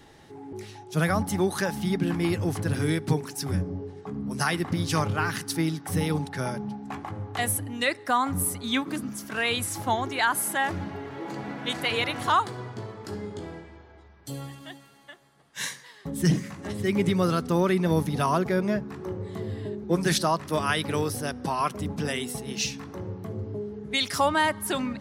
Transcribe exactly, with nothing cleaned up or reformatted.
Schon eine ganze Woche fiebern wir auf den Höhepunkt zu und haben dabei schon recht viel gesehen und gehört. Ein nicht ganz jugendfreies Fondue essen mit der Erika. Singen die Moderatorinnen, die viral gehen. Und eine Stadt, die ein grosser Partyplace ist. Willkommen zum